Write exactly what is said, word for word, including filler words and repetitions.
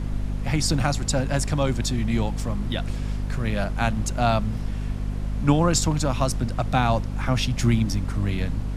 Hae-Sun has returned, has come over to New York from yeah. Korea, and um, Nora is talking to her husband about how she dreams in Korean.